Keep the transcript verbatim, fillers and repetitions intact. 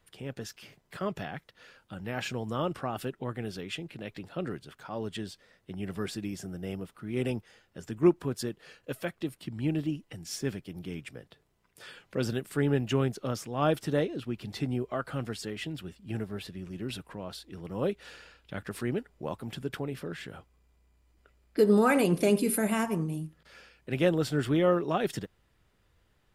Campus Compact, a national nonprofit organization connecting hundreds of colleges and universities in the name of creating, as the group puts it, effective community and civic engagement. President Freeman joins us live today as we continue our conversations with university leaders across Illinois. Doctor Freeman, welcome to the twenty-first Show. Good morning. Thank you for having me. And again, listeners, we are live today